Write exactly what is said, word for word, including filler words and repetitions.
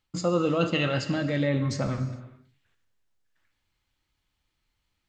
صدى دلوقتي غير اسماء جلال مثلا.